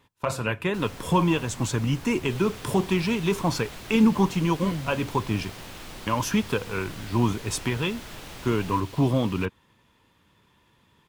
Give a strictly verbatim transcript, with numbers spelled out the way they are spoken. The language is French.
face à laquelle notre première responsabilité est de protéger les Français. Et nous continuerons mmh. à les protéger. Mais ensuite, euh, j'ose espérer que dans le courant de la